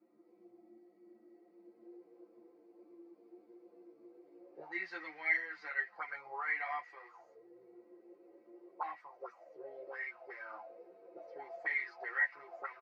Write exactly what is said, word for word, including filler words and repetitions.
And these are the wires that are coming right off of off of the three leg, uh, the three phase directly from